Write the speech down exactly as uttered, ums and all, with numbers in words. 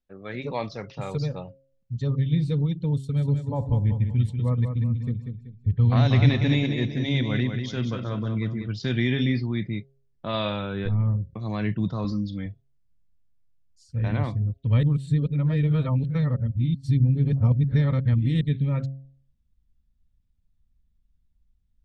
वही जब कॉन्सेप्ट था उस समय उसका। जब रिलीज जब हुई तो उस समय वो फ्लॉप हो गई थी, फिर उसके बाद लेकिन फिर हिट हो गई हाँ लेकिन पहाड़। इतनी इतनी बड़ी पिक्चर बन गई थी, फिर से री रिलीज हुई थी आ, हाँ हमारी टू थाउजेंड्स में, है सही ना। बात सही बात। तो भाई उसी बदले मैं इधर जाऊंगा इतने करा भी इसी मूवी में था भी इतने करा भी कि तुम्हें आज